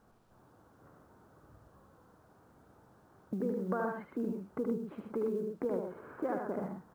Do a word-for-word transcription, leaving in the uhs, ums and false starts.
Биг Бас, три, четыре, пять, всякое.